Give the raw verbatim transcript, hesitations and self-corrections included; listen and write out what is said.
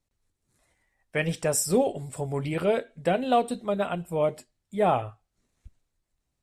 Wenn ich das so umformuliere, dann lautet meine Antwort ja.